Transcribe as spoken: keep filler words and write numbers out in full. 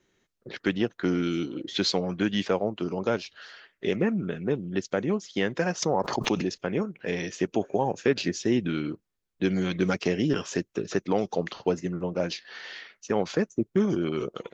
Je peux dire que ce sont deux différents de langages. Et même, même l'espagnol, ce qui est intéressant à propos de l'espagnol, et c'est pourquoi, en fait, j'essaie de, de me, de m'acquérir cette, cette langue comme troisième langage. C'est en fait, c'est que, euh,